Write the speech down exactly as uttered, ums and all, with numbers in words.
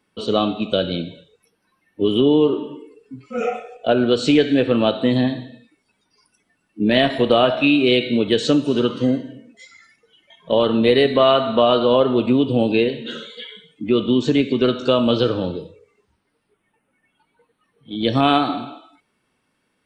सलाम की तालीम। हुजूर अल-वसीयत में फरमाते हैं, मैं खुदा की एक मुजस्सम कुदरत हूँ और मेरे बाद बाज़ और वजूद होंगे जो दूसरी कुदरत का मज़हर होंगे। यहाँ